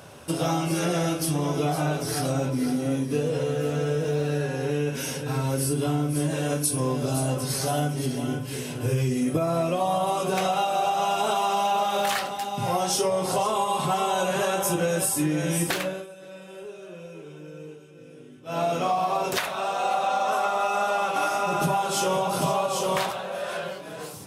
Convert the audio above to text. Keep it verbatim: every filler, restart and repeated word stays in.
غم تو قد خمیده، از غم تو قد خمیده. ای برادر پاشو خواهرت رسیده، برادر پاشو خواهرت